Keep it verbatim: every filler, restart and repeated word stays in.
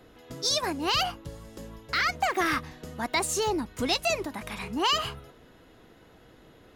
いいわね。あんたが私へのプレゼントだからね。